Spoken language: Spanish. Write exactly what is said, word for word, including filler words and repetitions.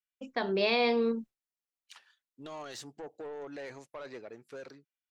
también. No, es un poco lejos para llegar en ferry.